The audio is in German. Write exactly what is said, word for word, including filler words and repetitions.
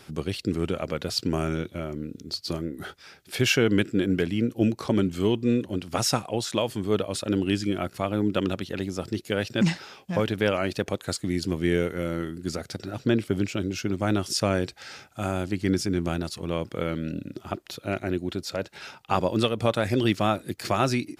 berichten würde, aber dass mal ähm, sozusagen Fische mitten in Berlin umkommen würden und Wasser auslaufen würde aus einem riesigen Aquarium, damit habe ich ehrlich gesagt nicht gerechnet. Ja. Heute wäre eigentlich der Podcast gewesen, wo wir äh, gesagt hatten, ach Mensch, wir wünschen euch eine schöne Weihnachtszeit, äh, wir gehen jetzt in den Weihnachtsurlaub, ähm, habt äh, eine gute Zeit. Aber unser Reporter Henry war quasi